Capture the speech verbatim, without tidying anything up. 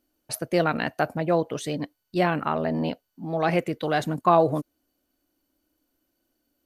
sitä tilannetta, että mä joutuisin jään alle, niin mulla heti tulee sellainen kauhun